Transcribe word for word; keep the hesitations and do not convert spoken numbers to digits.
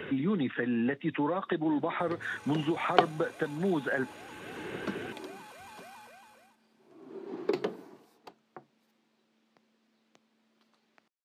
اليونيفيل التي تراقب البحر منذ حرب تموز